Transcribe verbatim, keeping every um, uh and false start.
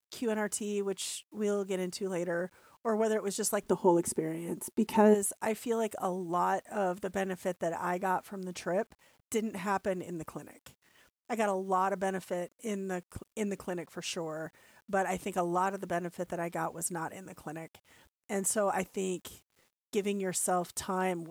Q N R T, which we'll get into later, or whether it was just like the whole experience, because I feel like a lot of the benefit that I got from the trip didn't happen in the clinic. I got a lot of benefit in the in the clinic for sure, but I think a lot of the benefit that I got was not in the clinic. And so I think giving yourself time